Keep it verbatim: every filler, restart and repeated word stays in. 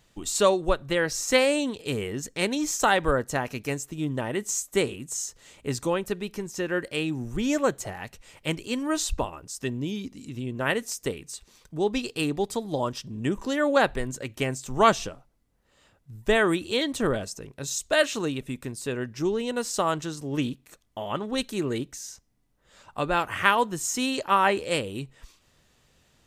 So what they're saying is any cyber attack against the United States is going to be considered a real attack, and in response, the, the United States will be able to launch nuclear weapons against Russia. Very interesting, especially if you consider Julian Assange's leak on WikiLeaks about how the C I A